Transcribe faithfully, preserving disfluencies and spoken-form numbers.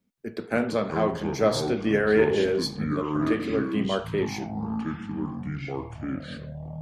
It depends on how congested the area is in the particular demarcation.